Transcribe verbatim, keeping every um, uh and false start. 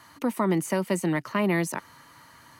Performance sofas and recliners are